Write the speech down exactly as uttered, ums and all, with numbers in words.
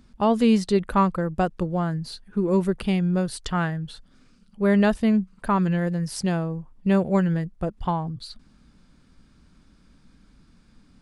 All these did conquer but the ones who overcame most times, wear nothing commoner than snow, no ornament but palms.